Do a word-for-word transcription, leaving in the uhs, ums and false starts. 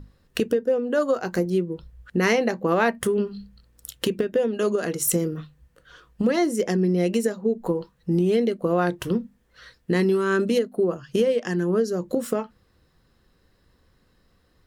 Kipepeo mdogo akajibu, naenda kwa watu. Kipepeo mdogo alisema, mwezi ameniagiza huko niende kwa watu na niwaambie kuwa yeye ana uwezo wa kufa.